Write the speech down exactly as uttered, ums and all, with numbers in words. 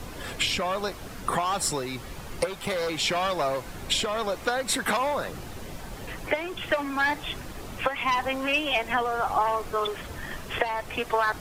Charlotte Crossley, a k a. Charlo. Charlotte, thanks for calling. Thanks so much for having me, and hello to all those sad people out